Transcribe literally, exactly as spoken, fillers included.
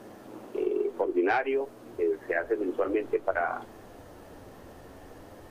eh, ordinario que se hace mensualmente para